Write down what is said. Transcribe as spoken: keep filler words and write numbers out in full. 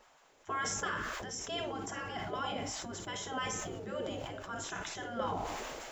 For a start, the scheme would target lawyers who specialize in building and construction law.